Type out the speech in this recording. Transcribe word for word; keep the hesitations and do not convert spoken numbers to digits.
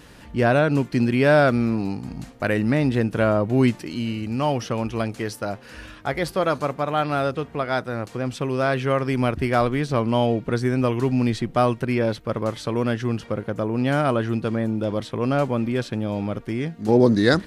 i ara n'obtindria per ell menys entre vuit i nou segons l'enquesta. A aquesta hora, per parlar-ne de tot plegat, podem saludar Jordi Martí Galvis, el nou president del grup municipal Tries per Barcelona Junts per Catalunya a l'Ajuntament de Barcelona. Bon dia, senyor Martí. Molt bon dia.